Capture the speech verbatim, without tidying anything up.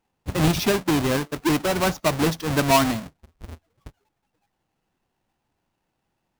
initial period, the paper was published in the morning.